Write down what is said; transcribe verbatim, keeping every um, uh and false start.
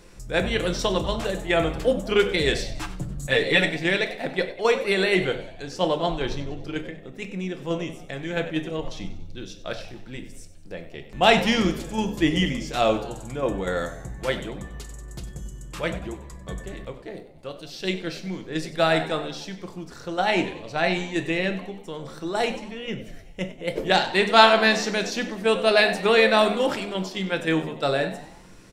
We hebben hier een salamander die aan het opdrukken is. Hey, eerlijk is eerlijk, heb je ooit in je leven een salamander zien opdrukken? Dat ik in ieder geval niet. En nu heb je het wel gezien. Dus alsjeblieft, denk ik. My dude pulled the heelys out of nowhere. White jong. White jong. Oké, okay, oké. Okay. Dat is zeker smooth. Deze guy kan supergoed glijden. Als hij in je D M komt, dan glijdt hij erin. Ja, dit waren mensen met superveel talent. Wil je nou nog iemand zien met heel veel talent?